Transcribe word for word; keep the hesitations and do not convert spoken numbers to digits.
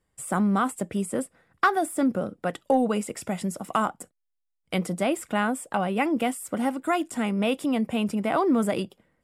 Some masterpieces, others simple but always expressions of art. In today's class, our young guests will have a great time making and painting their own mosaic.